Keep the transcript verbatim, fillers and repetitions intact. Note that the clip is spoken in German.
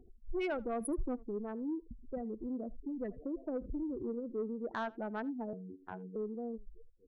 Theodor Witthoff jemanden, der mit ihm das Spiel der Krefeld-Pinguine gegen die Adler Mannheim anlehnte.